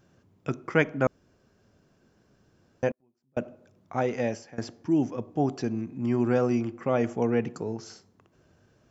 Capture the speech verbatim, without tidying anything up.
A crackdown on networks but I S has proved a potent new rallying cry for radicals.